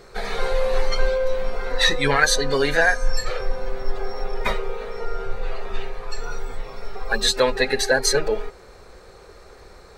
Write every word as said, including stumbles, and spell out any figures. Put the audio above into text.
You honestly believe that? I just don't think it's that simple.